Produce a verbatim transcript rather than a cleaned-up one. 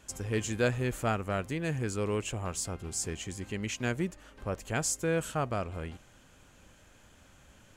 هجدهم فروردین هزار و چهارصد و سه. چیزی که میشنوید پادکست خبرهایی